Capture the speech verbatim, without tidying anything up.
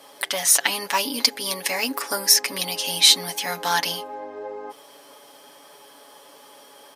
I invite you to be in very close communication with your body.